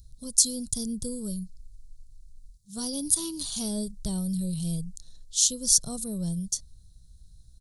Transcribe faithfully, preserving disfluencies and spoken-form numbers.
What do you intend doing?" Valentine held down her head. She was overwhelmed.